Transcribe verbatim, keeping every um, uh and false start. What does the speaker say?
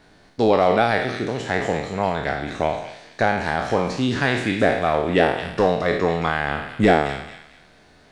ตัวเราได้ก็คือต้องใช้คนข้างนอกในการวิเคราะห์การหาคนที่ให้ฟีดแบ็กเราอย่างตรงไปตรงมาอย่าง